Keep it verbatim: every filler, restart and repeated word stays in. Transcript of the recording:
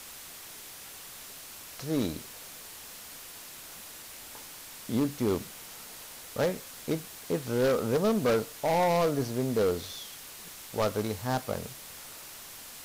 three, YouTube, right? It, it re remembers all these windows, what really happened.